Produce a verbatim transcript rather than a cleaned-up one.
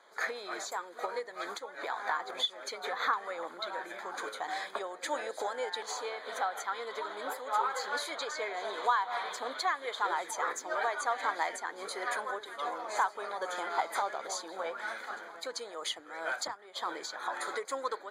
可以向国内的民众表达，就是坚决捍卫我们这个领土主权，有助于国内的这些比较强硬的这个民族主义情绪这些人以外，从战略上来讲，从外交上来讲，您觉得中国这种大规模的填海造岛的行为，究竟有什么战略上的一些好处？对中国的国